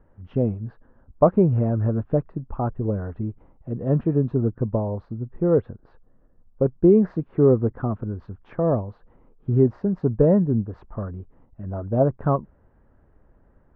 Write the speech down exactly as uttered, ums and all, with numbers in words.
James, Buckingham had affected popularity and entered into the cabals of the Puritans; but being secure of the confidence of Charles, he had since abandoned this party, and on that account